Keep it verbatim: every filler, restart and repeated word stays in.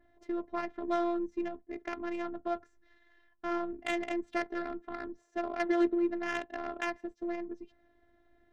to apply for loans, you know, if they've got money on the books, um, and, and start their own farms. So I really believe in that. Uh, access to land was a